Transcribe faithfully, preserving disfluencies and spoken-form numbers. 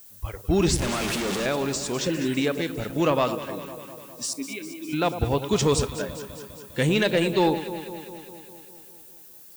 भरपूर इस्तेमाल किया जाए और इस सोशल मीडिया पे भरपूर आवाज उठाई जाए। इसके लिए अल्हम्दुलिल्लाह बहुत कुछ हो सकता है। कहीं ना कहीं तो